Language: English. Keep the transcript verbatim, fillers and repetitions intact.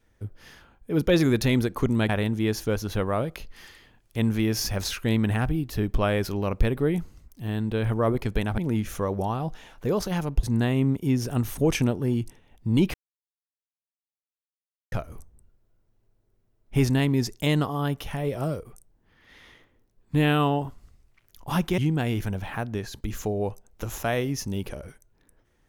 It was basically the teams that couldn't make out Envious versus Heroic. Envious have Scream and Happy, two players with a lot of pedigree, and uh, Heroic have been up for a while. They also have a his name is unfortunately Nico. His name is N I K O. Now, I guess you may even have had this before the phase Nico.